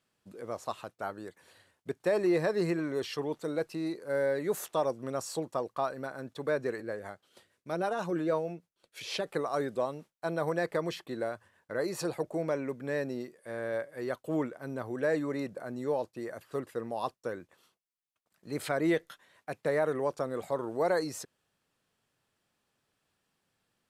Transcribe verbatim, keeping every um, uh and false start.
إذا صح التعبير. بالتالي هذه الشروط التي يفترض من السلطة القائمة أن تبادر إليها. ما نراه اليوم في الشكل أيضا أن هناك مشكلة. رئيس الحكومة اللبناني يقول أنه لا يريد أن يعطي الثلث المعطل لفريق التيار الوطني الحر ورئيس